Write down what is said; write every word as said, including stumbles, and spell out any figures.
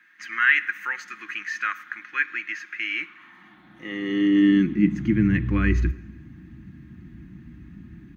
It's made the frosted looking stuff completely disappear, and it's given that glaze to